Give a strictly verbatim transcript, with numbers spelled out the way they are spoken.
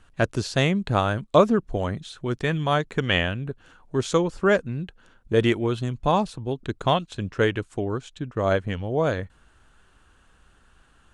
At the same time, other points within my command were so threatened that it was impossible to concentrate a force to drive him away.